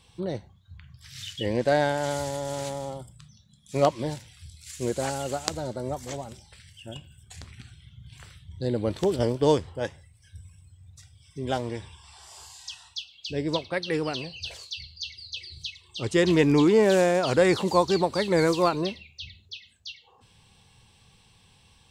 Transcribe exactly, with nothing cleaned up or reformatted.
này để người ta ngậm nhé, người ta giã ra người ta ngậm các bạn. Đấy. Đây là vườn thuốc của chúng tôi, đây Đinh Lăng kìa. Đây cái vọng cách đây các bạn nhé. Ở trên miền núi ở đây không có cái vọng cách này đâu các bạn nhé.